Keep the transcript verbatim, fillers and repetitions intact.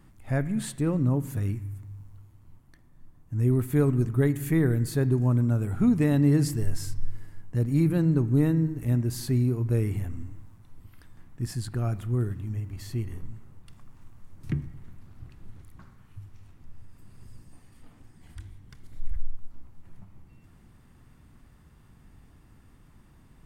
have you still no faith?" And they were filled with great fear and said to one another, "Who then is this, that even the wind and the sea obey him?" This is God's word. You may be seated.